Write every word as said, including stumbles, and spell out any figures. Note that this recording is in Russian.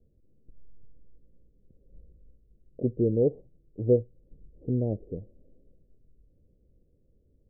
Купунов в ФНАФе.